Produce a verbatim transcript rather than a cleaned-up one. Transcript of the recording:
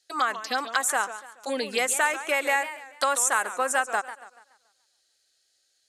माध्यम आसा, पूण येसाय केल्यार तो सारको जाता.